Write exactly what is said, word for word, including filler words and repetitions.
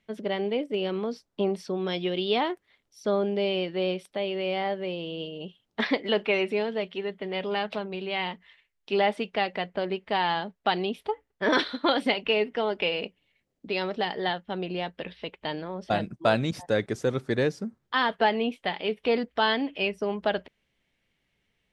Los grandes, digamos, en su mayoría son de, de esta idea de lo que decimos aquí de tener la familia clásica católica panista. O sea que es como que, digamos, la, la familia perfecta, ¿no? O sea, Pan- como- panista, ¿a qué se refiere eso? ah, panista, es que el PAN es un partido